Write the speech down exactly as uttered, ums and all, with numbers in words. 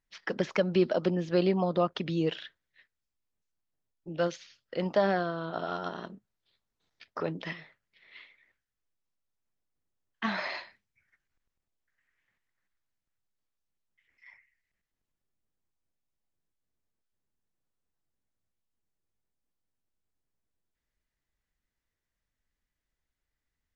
ك- بس كان بيبقى بالنسبة لي الموضوع كبير. بس انت كنت